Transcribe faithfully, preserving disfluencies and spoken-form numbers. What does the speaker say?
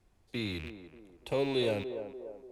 Speed. Totally un-